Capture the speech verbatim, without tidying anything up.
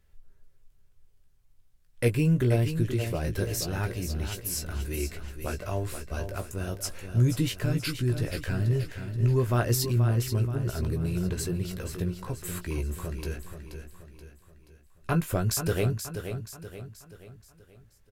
Er ging gleichgültig weiter, es lag ihm nichts am Weg, bald auf, bald abwärts. Müdigkeit spürte er keine, nur war es ihm manchmal unangenehm, dass er nicht auf dem Kopf gehen konnte. Anfangs drängte